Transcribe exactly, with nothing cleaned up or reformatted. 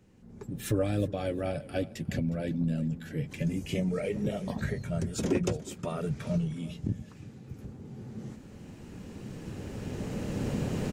for Isla by Ike to come riding down the creek, and he came riding down the creek on this big old spotted pony.